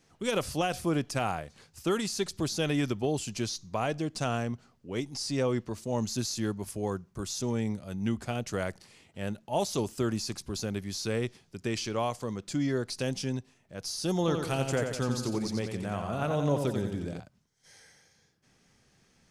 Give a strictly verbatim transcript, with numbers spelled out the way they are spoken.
We got a flat-footed tie. thirty-six percent of you, the Bulls should just bide their time, wait and see how he performs this year before pursuing a new contract. And also thirty-six percent of you say that they should offer him a two-year extension at similar, similar contract, contract terms to what he's making now. now. I don't know if they're going to do that.